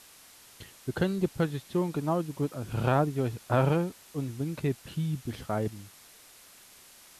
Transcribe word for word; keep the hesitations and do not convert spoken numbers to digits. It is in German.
Wir können die Position genauso gut als Radius R und Winkel Pi beschreiben.